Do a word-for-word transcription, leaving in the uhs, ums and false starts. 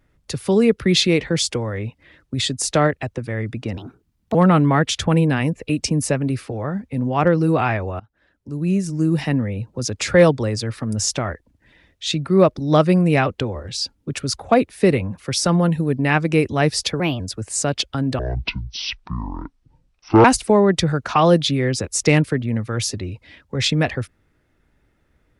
To fully appreciate her story, we should start at the very beginning. Born on March twenty-ninth, eighteen seventy-four, in Waterloo, Iowa, Louise Lou Henry was a trailblazer from the start. She grew up loving the outdoors, which was quite fitting for someone who would navigate life's terrains with such undaunted spirit. Fast forward to her college years at Stanford University, where she met her